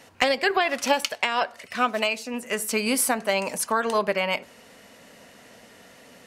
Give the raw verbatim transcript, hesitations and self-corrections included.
And a good way to test out combinations is to use something, squirt a little bit in it,